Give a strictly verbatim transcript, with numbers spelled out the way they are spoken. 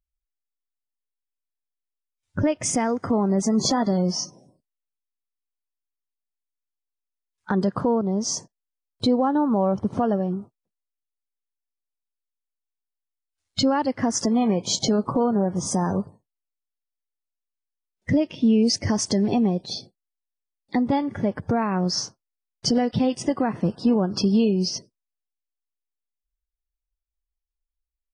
Click cell corners and shadows. Under corners, do one or more of the following. To add a custom image to a corner of a cell, click Use Custom Image, and then click Browse to locate the graphic you want to use.